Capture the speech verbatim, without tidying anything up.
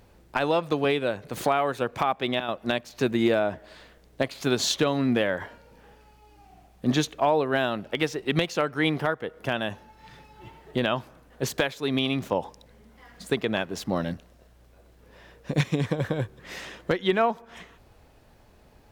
I love the way the, the flowers are popping out next to the uh, next to the stone there. And just all around. I guess it, it makes our green carpet kind of, you know, especially meaningful. I was thinking that this morning. But you know,